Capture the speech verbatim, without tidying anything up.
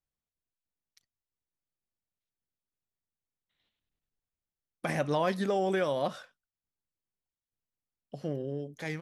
แปดร้อยกิโลเลยเหรอโอ้โหไกล